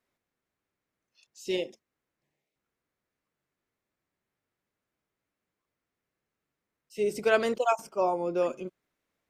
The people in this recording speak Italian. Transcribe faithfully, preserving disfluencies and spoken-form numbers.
Sì, sì, sicuramente era scomodo.